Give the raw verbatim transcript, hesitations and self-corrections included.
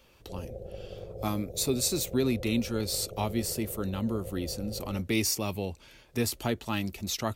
Plane. Um, so this is really dangerous, obviously, for a number of reasons. On a base level, this pipeline construction